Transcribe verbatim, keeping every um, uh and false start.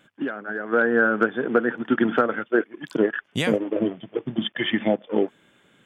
Ja, nou ja, wij, uh, wij, wij liggen natuurlijk in de veiligheidsregio Utrecht. Ja. Uh, we hebben natuurlijk ook een discussie gehad over